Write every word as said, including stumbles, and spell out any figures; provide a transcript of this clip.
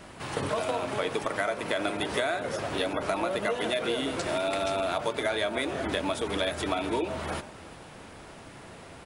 Itu perkara tiga enam tiga, yang pertama T K P-nya di uh, Apotek Al Yamin, tidak masuk wilayah Cimanggung.